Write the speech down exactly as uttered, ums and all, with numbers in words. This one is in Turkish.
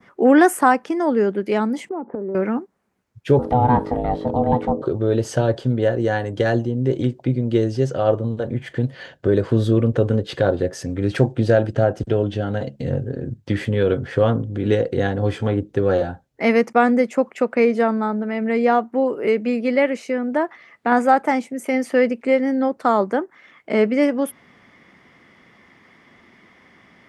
Urla sakin oluyordu. Yanlış mı hatırlıyorum? Çok doğru hatırlıyorsun. Urla çok böyle sakin bir yer. Yani geldiğinde ilk bir gün gezeceğiz. Ardından üç gün böyle huzurun tadını çıkaracaksın. Böyle çok güzel bir tatil olacağını e, düşünüyorum. Şu an bile yani hoşuma gitti bayağı. Evet, ben de çok çok heyecanlandım Emre. Ya bu e, bilgiler ışığında ben zaten şimdi senin söylediklerini not aldım. E, bir de bu